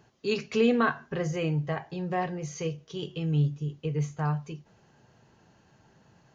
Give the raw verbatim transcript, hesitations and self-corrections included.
Il clima presenta inverni secchi e miti ed estati